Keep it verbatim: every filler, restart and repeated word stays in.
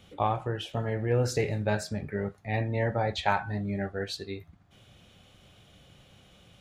offers from a real estate investment group and nearby Chapman University.